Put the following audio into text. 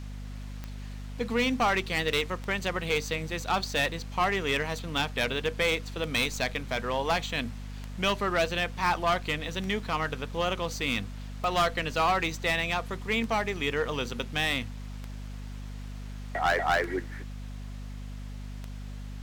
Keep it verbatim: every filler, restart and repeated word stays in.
The Green Party candidate for Prince Edward Hastings is upset his party leader has been left out of the debates for the May second federal election. Milford resident Pat Larkin is a newcomer to the political scene, but Larkin is already standing up for Green Party leader Elizabeth May. I, I would